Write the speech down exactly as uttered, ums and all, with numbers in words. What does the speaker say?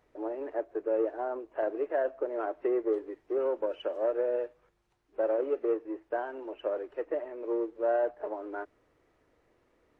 ما این ابتدای هم تبریک عرض کنیم هفته بهزیستی رو با شعار برای بهزیستن مشارکت امروز و توانمند